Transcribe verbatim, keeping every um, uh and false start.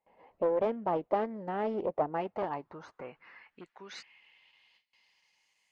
Euren baitan nahi eta maite gaituzte, ikusi